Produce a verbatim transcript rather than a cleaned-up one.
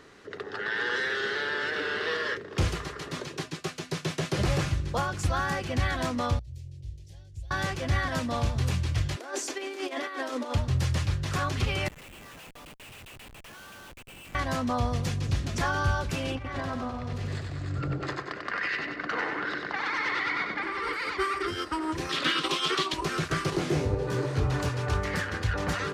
Walks like an animal, like an animal, must be an animal. Come here, animal, talking animal.